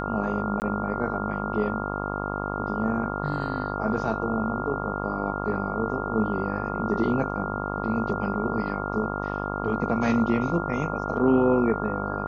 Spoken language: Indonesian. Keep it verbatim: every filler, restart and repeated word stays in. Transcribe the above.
ngelain main mereka kan main game. Jadinya hmm. ada satu momen tuh beberapa waktu yang lalu tuh, oh iya ya, jadi inget kan, jadi inget zaman dulu, oh iya waktu dulu kita main game tuh kayaknya kok seru gitu ya.